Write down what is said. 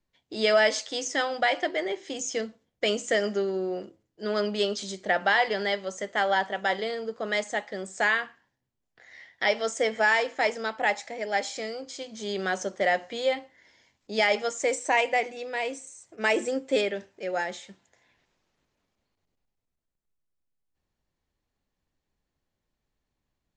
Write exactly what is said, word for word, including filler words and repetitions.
E eu acho que isso é um baita benefício, pensando no ambiente de trabalho, né? Você tá lá trabalhando, começa a cansar, aí você vai e faz uma prática relaxante de massoterapia, e aí você sai dali mais, mais inteiro, eu acho.